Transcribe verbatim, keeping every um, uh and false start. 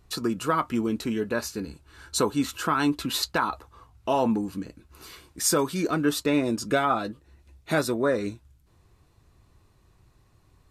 actually drop you into your destiny. So he's trying to stop all movement. So he understands God has a way